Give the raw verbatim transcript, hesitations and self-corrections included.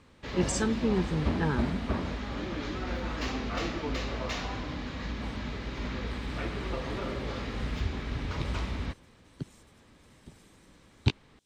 If something isn't done,